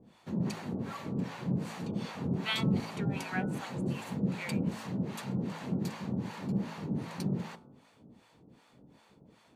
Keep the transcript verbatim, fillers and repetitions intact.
then during wrestling season period.